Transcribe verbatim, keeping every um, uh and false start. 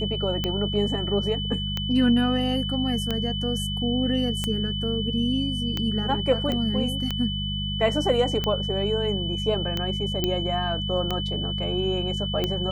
típico de que uno piensa en Rusia. Y uno ve como eso allá todo oscuro y el cielo todo gris y, y la no, ropa es que fui, como de fui, viste. Que eso sería si, fue, si hubiera ido en diciembre, ¿no? Ahí sí sería ya todo noche, ¿no? Que ahí en esos países no